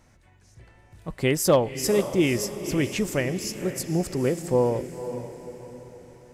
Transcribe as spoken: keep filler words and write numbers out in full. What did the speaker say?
Okay, so select these three keyframes. Let's move to left for